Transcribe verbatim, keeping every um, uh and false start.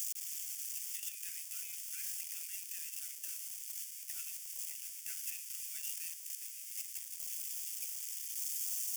Es un territorio prácticamente deshabitado, ubicado en la mitad centro-oeste del municipio.